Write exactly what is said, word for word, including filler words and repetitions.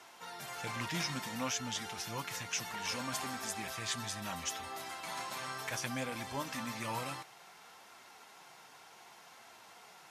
Θα εμπλουτίζουμε τη γνώση μας για το Θεό και θα εξοπλιζόμαστε με τις διαθέσιμες δυνάμεις Του. Κάθε μέρα λοιπόν την ίδια ώρα